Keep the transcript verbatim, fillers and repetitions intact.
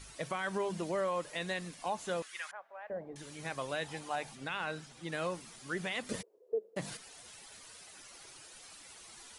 if I ruled the world, and then also, you know, how flattering is it when you have a legend like Nas, you know, revamp it?